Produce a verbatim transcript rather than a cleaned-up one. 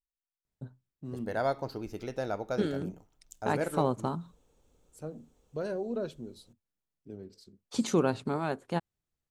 Hmm. Esperaba con su bicicleta en la boca del Hmm. camino. Al Belki verlo, salata. Sen bayağı uğraşmıyorsun demek için. Hiç uğraşmıyorum, evet.